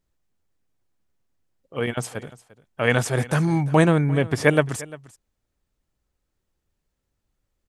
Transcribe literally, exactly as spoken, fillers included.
Oye, no, Sfer. Oye, no, Sfer, es tan bueno, en especial la versión.